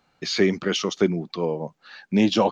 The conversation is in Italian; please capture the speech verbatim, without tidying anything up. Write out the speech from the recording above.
sempre sostenuto nei giochi